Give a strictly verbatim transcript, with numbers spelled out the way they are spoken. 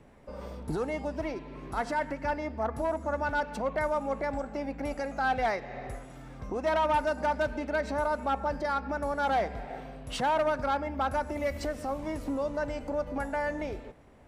जुनी गुजरी अशा ठिकाणी भरपूर प्रमाणात छोट्या व मोठ्या मूर्ती विक्री करीता आल्या आहेत। उद्याला वाजत गाजत दिग्रज शहरात बाप्पांचे आगमन होणार आहे। शहर व ग्रामीण भागातील एकशे सव्वीस नोंदणीकृत मंडळांनी